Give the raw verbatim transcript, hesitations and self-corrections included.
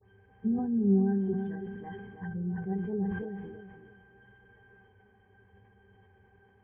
No animó a muchacha a dedicarse a la poesía.